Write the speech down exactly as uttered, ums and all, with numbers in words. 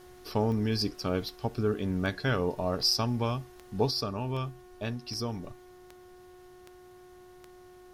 Phone music types popular in Macao are samba, bossa nova, and kizomba.